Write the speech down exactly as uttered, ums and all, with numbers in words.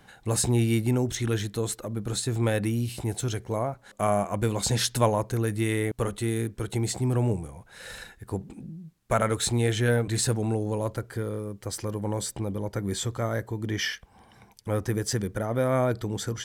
vlastně jedinou příležitost, aby prostě v médiích něco řekla a aby vlastně štvala ty lidi proti, proti místním Romům. Jo. Jako paradoxně je, že když se omlouvala, tak ta sledovanost nebyla tak vysoká, jako když ty věci vyprávěla, k tomu se určitě